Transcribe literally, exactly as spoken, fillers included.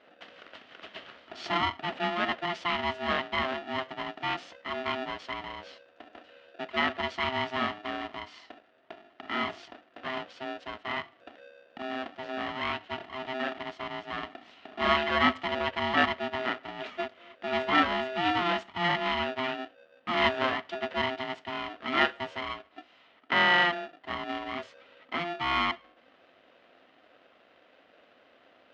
So, if we would have sailors not knowing nothing of this, and then the sailors. Without the sailors not knowing this, as I've seen so far. No, it doesn't matter where I click, I don't know the sailors not. Now I know that's gonna make a lot of people happy. Because that was the most ordinary thing ever to be put into this game. I hope the same. Um, but anyways, and uh,